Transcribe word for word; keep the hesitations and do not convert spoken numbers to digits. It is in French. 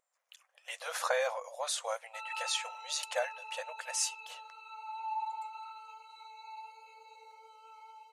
Les deux frères reçoivent une éducation musicale de piano classique.